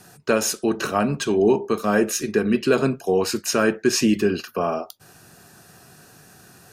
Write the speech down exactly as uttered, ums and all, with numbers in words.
dass Otranto bereits in der mittleren Bronzezeit besiedelt war.